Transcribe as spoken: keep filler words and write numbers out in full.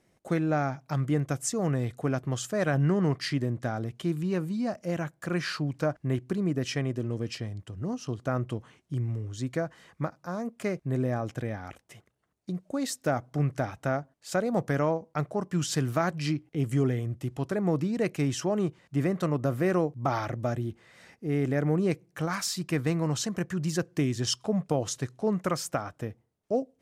quella ambientazione, quell'atmosfera non occidentale che via via era cresciuta nei primi decenni del Novecento, non soltanto in musica, ma anche nelle altre arti. In questa puntata saremo però ancor più selvaggi e violenti. Potremmo dire che i suoni diventano davvero barbari e le armonie classiche vengono sempre più disattese, scomposte, contrastate o